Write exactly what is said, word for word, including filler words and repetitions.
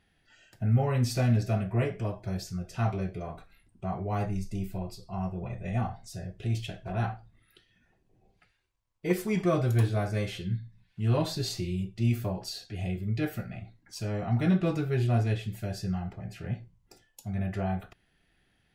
And Maureen Stone has done a great blog post on the Tableau blog about why these defaults are the way they are. So please check that out. If we build a visualization, you'll also see defaults behaving differently. So I'm going to build a visualization first in nine point three. I'm going to drag